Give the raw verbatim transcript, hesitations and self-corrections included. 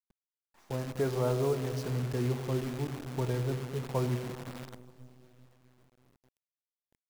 Fue enterrado en el Cementerio Hollywood Forever de Hollywood.